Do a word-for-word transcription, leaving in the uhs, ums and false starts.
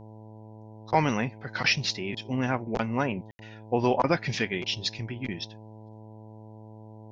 Commonly, percussion staves only have one line, although other configurations can be used.